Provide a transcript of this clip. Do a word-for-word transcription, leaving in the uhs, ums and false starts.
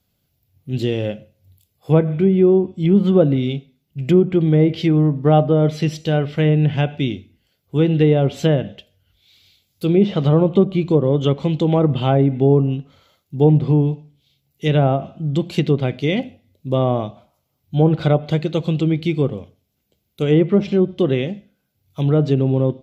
যে what do you usually do to make your brother, sister, friend happy when they are sad? তুমি সাধারণত কি করো যখন তোমার ভাই, বোন, বন্ধু এরা দুঃখিত থাকে বা মন খারাপ থাকে, তখন তুমি কি করো? তো এই প্রশ্নের উত্তরে আমরা যে নমুনা